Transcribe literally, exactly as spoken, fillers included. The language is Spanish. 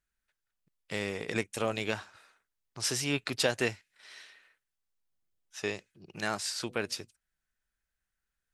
eh, electrónica. No sé si escuchaste. Sí, no, súper chill.